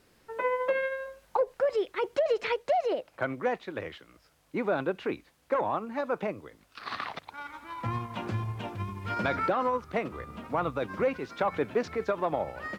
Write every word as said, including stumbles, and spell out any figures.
Oh, goody, I did it, I did it. Congratulations. You've earned a treat. Go on, have a penguin. McDonald's Penguin, one of the greatest chocolate biscuits of them all.